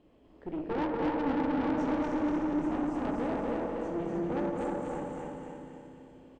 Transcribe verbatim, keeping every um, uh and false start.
그리고 산소를 진행하도록 하겠습니다.